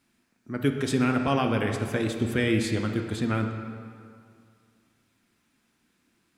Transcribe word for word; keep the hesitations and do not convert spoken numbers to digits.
Mä tykkäsin aina palavereista face to face ja mä tykkäsin aina